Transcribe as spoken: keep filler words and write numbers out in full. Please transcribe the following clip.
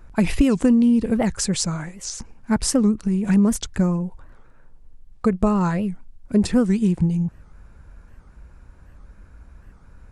I feel the need of exercise. Absolutely, I must go. Goodbye, until the evening.